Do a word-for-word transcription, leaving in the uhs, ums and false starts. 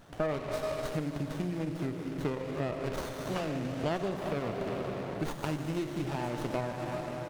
of him continuing to, to uh, explain logotherapy, this idea he has about